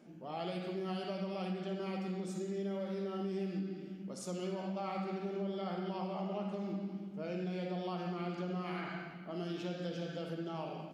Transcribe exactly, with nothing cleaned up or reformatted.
وعليكم يا عباد الله بجماعة المسلمين وإمامهم والسمع والطاعة لمن ولاه الله أمركم، فإن يد الله مع الجماعة، ومن شد شد في النار.